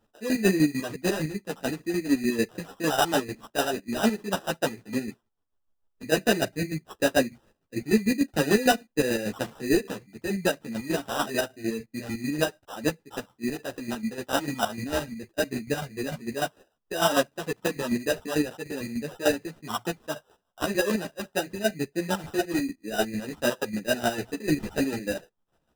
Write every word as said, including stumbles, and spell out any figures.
كل المقدرة اللي انت تخليك تيجي تخش فيها عمل اللي تشتغل فيه، عايز تسيبك حتى الإنجليزي. إذا انت انك تيجي تشتغل الإنجليزي دي بتسهل لك شخصيتك، بتبدأ تبني لك حاجات في شخصيتك اللي بتتعامل مع الناس، بتقابل ده لده لده، تعرف تاخد فكرة من ده شوية، فكرة من ده شوية، تسمع قصة. عايز أقول لك أصلا كده بتبدأ تدري يعني ماليش علاقة بالميدان، هاي الفكرة اللي بتخلي